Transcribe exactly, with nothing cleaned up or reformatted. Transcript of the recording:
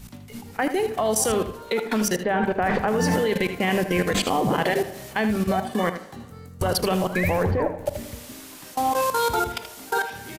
I think also it comes down to the fact I wasn't really a big fan of the original Aladdin. I'm much more, that's what I'm looking forward to.